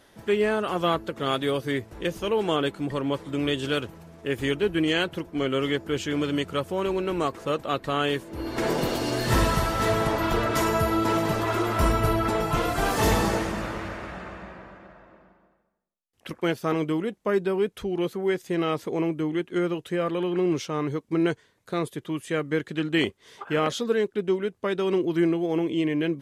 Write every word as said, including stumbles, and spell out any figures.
Ýa-ni Azatlyk Radiosy. Assalamu alaykum hormatly dinleyijiler. Eferde dünýä türkmenleri gepleşigimiz mikrofon öňünde maksat Ataýew. Türkmenistanyň döwlet baýdagy Tuğrasy we Senasy onuň döwlet öz ygtyýarlylygynyň nişany hökmüne konstitusiýa berkidildi. Ýaşyl renkli döwlet baýdagynyň uzunlygy onuň iňinden